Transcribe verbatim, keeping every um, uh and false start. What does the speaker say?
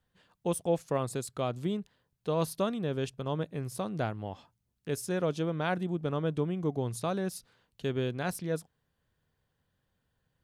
اسقف فرانسیس گادوین داستانی نوشت به نام انسان در ماه. قصه راجع به مردی بود به نام دومینگو گونسالس که به نسلی از